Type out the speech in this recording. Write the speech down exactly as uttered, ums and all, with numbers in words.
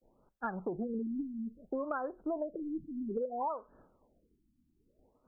อ่านหนังสือพิมพ์รู้ไหมเรื่องนี้ก็รู้สึกอยู่แล้ว